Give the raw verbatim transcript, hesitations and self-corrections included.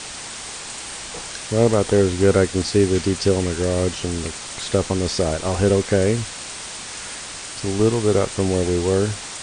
Right about there is good. I can see the detail in the garage and the stuff on the side. I'll hit OK. It's a little bit up from where we were.